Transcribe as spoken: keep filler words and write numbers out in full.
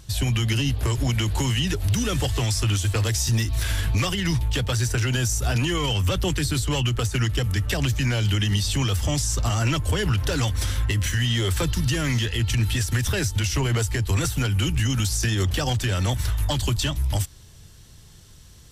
de grippe ou de Covid, d'où l'importance de se faire vacciner. Marie-Lou, qui a passé sa jeunesse à Niort, va tenter ce soir de passer le cap des quarts de finale de l'émission La France a un incroyable talent. Et puis Fatou Dieng est une pièce maîtresse de Choré Basket en National deux du haut de ses quarante et un ans. Entretien en